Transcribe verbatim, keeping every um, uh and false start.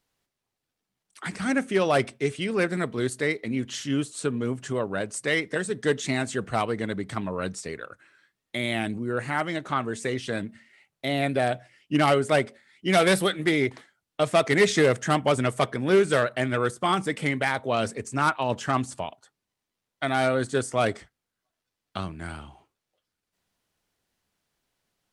I kind of feel like if you lived in a blue state and you choose to move to a red state, there's a good chance you're probably going to become a red stater. And we were having a conversation and, uh, you know, I was like, you know, this wouldn't be a fucking issue if Trump wasn't a fucking loser. And the response that came back was, it's not all Trump's fault. And I was just like, oh no.